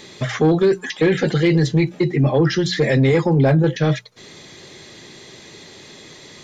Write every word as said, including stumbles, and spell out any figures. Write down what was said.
Vogel, stellvertretendes Mitglied im Ausschuss für Ernährung, Landwirtschaft